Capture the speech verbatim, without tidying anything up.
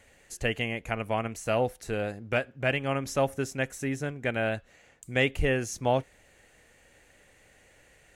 He's taking it kind of on himself to bet betting on himself this next season. Gonna make his small